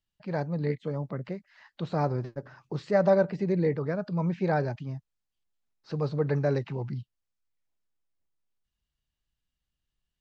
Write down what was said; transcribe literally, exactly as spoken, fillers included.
कि रात में लेट सोया हूँ पढ़ के, तो सात बजे तक, उससे ज्यादा अगर किसी दिन लेट हो गया ना तो मम्मी फिर आ जाती हैं सुबह सुबह डंडा लेके, वो भी।